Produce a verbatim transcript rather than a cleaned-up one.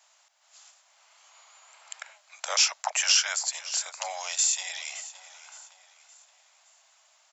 даша путешественница новые серии